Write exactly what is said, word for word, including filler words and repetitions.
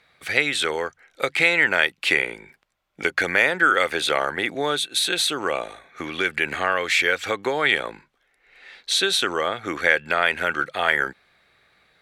of Hazor, a Canaanite king. The commander of his army was Sisera, who lived in Harosheth Hagoyim. Sisera, who had nine hundred iron